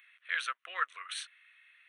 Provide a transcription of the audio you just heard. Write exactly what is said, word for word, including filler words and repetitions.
Here's a board loose.